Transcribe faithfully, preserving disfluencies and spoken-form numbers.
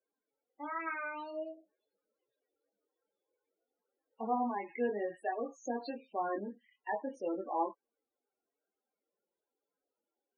Bye. Oh my goodness, that was such a fun episode of all